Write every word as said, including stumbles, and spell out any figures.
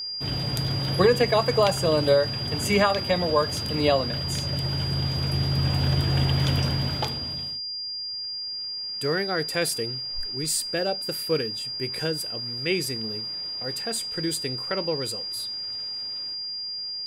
We're going to take off the glass cylinder and see how the camera works in the elements. During our testing, we sped up the footage because, amazingly, our tests produced incredible results.